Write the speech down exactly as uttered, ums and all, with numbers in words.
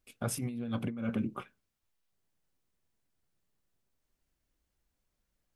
así mismo en la primera película.